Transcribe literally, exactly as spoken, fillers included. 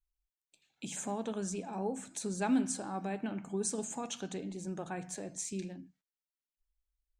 Ich fordere Sie auf, zusammenzuarbeiten und größere Fortschritte in diesem Bereich zu erzielen.